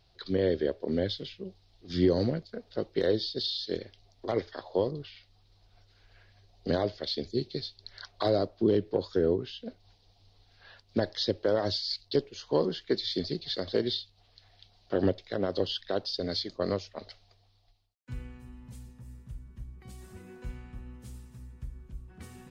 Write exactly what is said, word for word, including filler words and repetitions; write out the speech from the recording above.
εκμεύει από μέσα σου βιώματα τα οποία είσαι σε αλφα χώρους, με αλφα συνθήκες, αλλά που υποχρεούσε να ξεπεράσεις και τους χώρους και τις συνθήκες αν θέλεις πραγματικά να δώσεις κάτι σε ένα σύγχρονό σου άνθρωπο.